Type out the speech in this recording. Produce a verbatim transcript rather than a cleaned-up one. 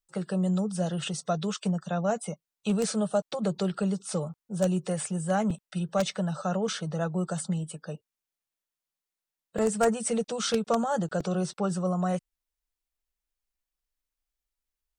несколько минут зарывшись в подушки на кровати и высунув оттуда только лицо, залитое слезами, перепачкано хорошей дорогой косметикой. Производители туши и помады, которые использовала моя